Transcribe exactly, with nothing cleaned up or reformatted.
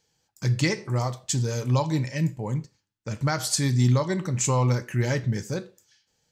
a GET route to the login endpoint that maps to the login controller create method.